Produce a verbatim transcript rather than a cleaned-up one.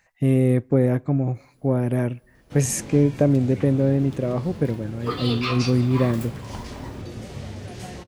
eh, pueda como cuadrar. Pues es que también dependo de mi trabajo, pero bueno, ahí, ahí- ahí voy mirando.